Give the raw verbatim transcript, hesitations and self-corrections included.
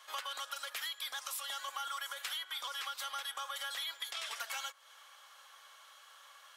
Papa no te criqui, nata sognando maluri ve creepy. Ori mangia mariba vega limpi.